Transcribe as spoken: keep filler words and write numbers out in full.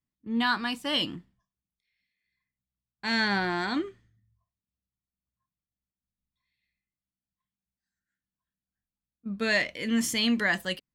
Not my thing. Um... But in the same breath, like,